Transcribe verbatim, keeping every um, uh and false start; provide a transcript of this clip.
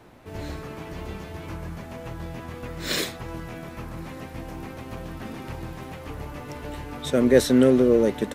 So I'm guessing no little like